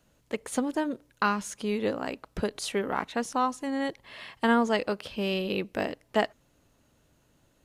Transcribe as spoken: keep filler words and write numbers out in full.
like some of them ask you to like put sriracha sauce in it, and I was like, okay, but that